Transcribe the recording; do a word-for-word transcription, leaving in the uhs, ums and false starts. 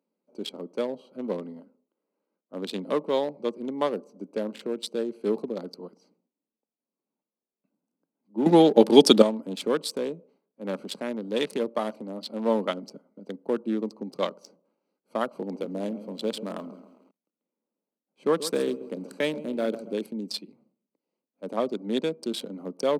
tussen hotels en woningen. Maar we zien ook wel dat in de markt de term short stay veel gebruikt wordt. Google op Rotterdam en short stay en er verschijnen legio-pagina's aan woonruimte met een kortdurend contract, vaak voor een termijn van zes maanden. Short stay kent geen eenduidige definitie. Het houdt het midden tussen een hotel